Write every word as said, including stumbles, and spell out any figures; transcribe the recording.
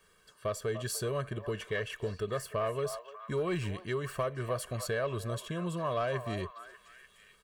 Faço a edição aqui do podcast Contando as Favas. E hoje, eu e Fábio Vasconcelos, nós tínhamos uma live